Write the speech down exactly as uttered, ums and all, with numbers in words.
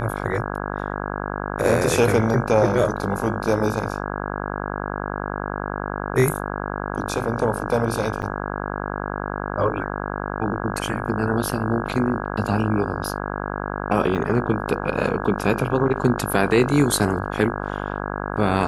في حاجات. انت آه شايف كان ان انت كان كنت بقى المفروض تعمل ايه ساعتها؟ ايه. كنت شايف ان انت المفروض تعمل ايه ساعتها؟ اقول لك، انا كنت شايف ان انا مثلا ممكن اتعلم لغه بس. اه يعني انا كنت آه كنت ساعتها الفتره دي كنت في اعدادي وثانوي حلو.